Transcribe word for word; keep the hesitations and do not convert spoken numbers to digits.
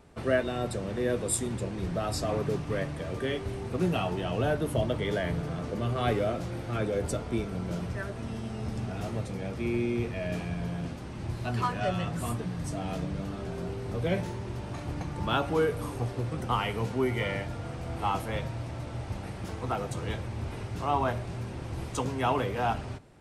bread 啦，仲有呢一個酸種麵包收都 bread 嘅 ，OK。咁啲牛油咧都放得幾靚啊，咁樣揩咗揩咗喺側邊咁樣。仲有啲係啊，咁啊仲有啲誒 condiments 啊咁樣啦 ，OK。同埋一杯好大個杯嘅咖啡，好大個嘴啊！好啦，喂，仲有嚟㗎。